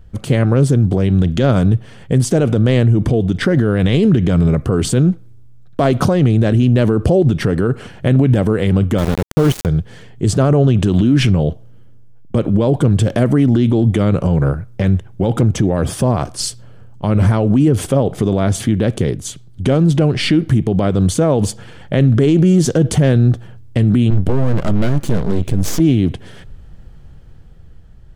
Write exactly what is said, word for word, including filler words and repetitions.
cameras and blame the gun instead of the man who pulled the trigger and aimed a gun at a person by claiming that he never pulled the trigger and would never aim a gun at a person is not only delusional, but welcome to every legal gun owner and welcome to our thoughts on how we have felt for the last few decades. Guns don't shoot people by themselves, and babies attend and being born immaculately conceived